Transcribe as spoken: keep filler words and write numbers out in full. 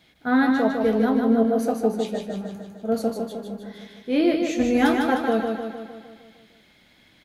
Ancha olib kelgan, buni rosa ko'p ishlataman. Rosa ko'p. E, shuni ham hatto